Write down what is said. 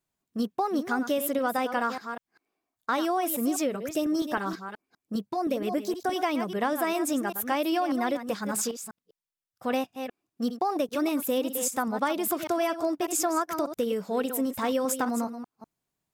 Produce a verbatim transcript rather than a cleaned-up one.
日本に関係する話題から、アイオーエスにじゅうろくてんに から日本で WebKit 以外のブラウザエンジンが使えるようになるって話。これ、日本で去年成立したモバイルソフトウェアコンペティションアクトっていう法律に対応したもの。